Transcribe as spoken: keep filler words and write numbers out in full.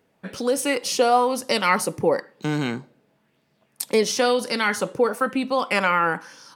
Implicit shows in our support. Mm-hmm. It shows in our support for people and our